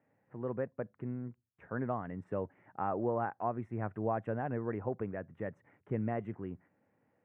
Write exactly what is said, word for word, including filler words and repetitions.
a little bit, but can turn it on. And so uh, we'll obviously have to watch on that. And everybody hoping that the Jets can magically